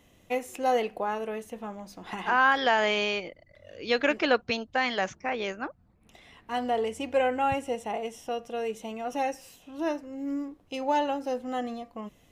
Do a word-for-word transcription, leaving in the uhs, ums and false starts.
Es la del cuadro, este famoso. Ah, la de... Yo creo que lo pinta en las calles, ¿no? Ándale, sí, pero no es esa, es otro diseño. O sea, es, o sea, es, mm, igual, o sea, es una niña con